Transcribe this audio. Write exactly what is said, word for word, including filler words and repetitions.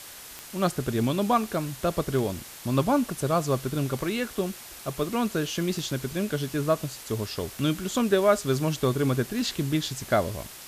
У нас тепер є Монобанка та Patreon. Монобанка – це разова підтримка проєкту, а Patreon – це щомісячна підтримка життєздатності цього шоу. Ну і плюсом для вас ви зможете отримати трішки більше цікавого.